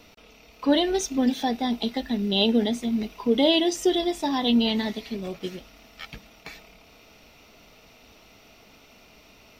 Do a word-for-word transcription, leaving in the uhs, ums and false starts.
ކުރިންވެސް ބުނިފަދައިން އެކަކަށް ނޭނގުނަސް އެންމެ ކުޑައިރުއްސުރެވެސް އަހަރެން އޭނާ ދެކެ ލޯބިވެ